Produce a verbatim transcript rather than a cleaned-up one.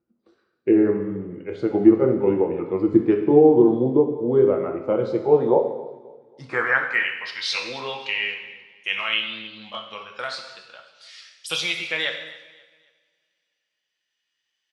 eh, se convierten en código abierto. Es decir, que todo el mundo pueda analizar ese código y que vean que, pues, que es seguro, que, que no hay ningún backdoor detrás, etcétera. Esto significaría